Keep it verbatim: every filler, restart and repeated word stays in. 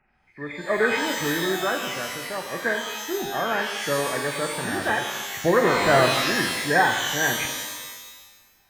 Oh, there's the Toyota driver crash herself. Okay. Ooh, all right. So I guess that's gonna happen. Spoiler. So, yeah, man.